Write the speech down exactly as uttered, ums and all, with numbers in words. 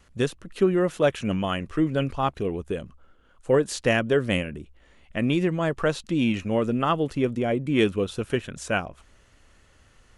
This peculiar affliction of mine proved unpopular with them, for it stabbed their vanity, and neither my prestige nor the novelty of the ideas was sufficient salve.